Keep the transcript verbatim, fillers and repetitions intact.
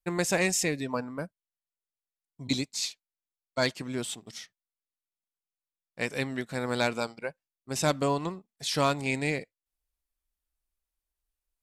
Benim mesela en sevdiğim anime Bleach. Belki biliyorsundur. Evet, en büyük animelerden biri. Mesela ben onun şu an yeni